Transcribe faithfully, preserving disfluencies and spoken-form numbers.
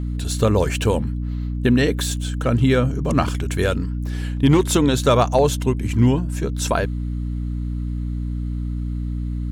Das ist der Leuchtturm. Demnächst kann hier übernachtet werden. Die Nutzung ist aber ausdrücklich nur für zwei